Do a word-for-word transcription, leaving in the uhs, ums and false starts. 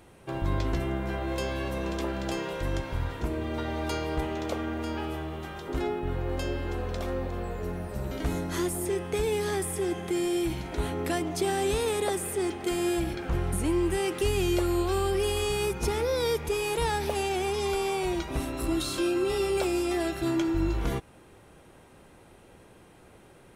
हंसते हंसते कट जाए रस्ते, जिंदगी यूं ही चलती रहे, खुशी मिले या गम।